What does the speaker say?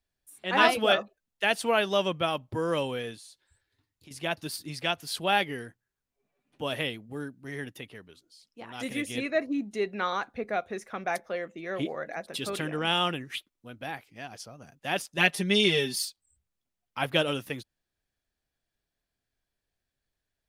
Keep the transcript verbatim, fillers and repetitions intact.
And that's what so. that's what I love about Burrow is he's got this he's got the swagger, but hey, we're we're here to take care of business. Yeah. Did you see that he did not pick up his comeback player of the year he award at the just podium. Turned around and went back. Yeah, I saw that. That's that to me is I've got other things.